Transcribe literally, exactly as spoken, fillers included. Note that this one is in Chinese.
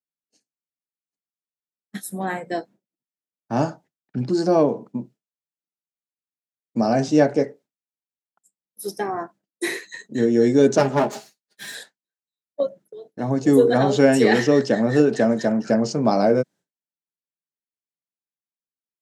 什么来的？啊？你不知道马来西亚 gag？ 知道啊。有有一个账号。然后就然后虽然有的时候讲的是讲的讲讲的是马来的。